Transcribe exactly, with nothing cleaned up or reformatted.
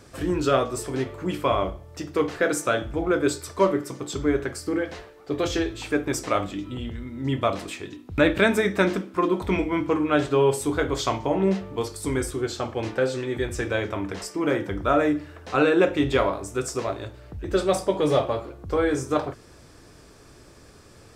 cringe'a, dosłownie quiffa, TikTok hairstyle, w ogóle wiesz, cokolwiek co potrzebuje tekstury, to to się świetnie sprawdzi i mi bardzo siedzi. Najprędzej ten typ produktu mógłbym porównać do suchego szamponu, bo w sumie suchy szampon też mniej więcej daje tam teksturę i tak dalej, ale lepiej działa, zdecydowanie. I też ma spoko zapach. To jest zapach